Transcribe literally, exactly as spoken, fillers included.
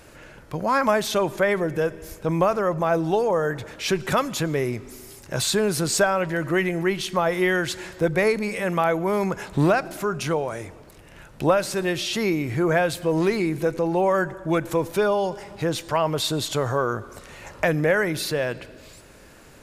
But why am I so favored that the mother of my Lord should come to me? As soon as the sound of your greeting reached my ears, the baby in my womb leapt for joy. Blessed is she who has believed that the Lord would fulfill his promises to her." And Mary said,